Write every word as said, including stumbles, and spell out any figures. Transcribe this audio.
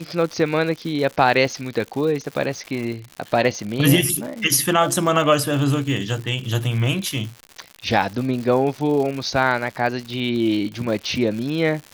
um final de semana que aparece muita coisa, parece que aparece menos. Mas esse, mas... esse final de semana agora você vai fazer o quê? Já tem, já tem em mente? Já, domingão eu vou almoçar na casa de, de uma tia minha.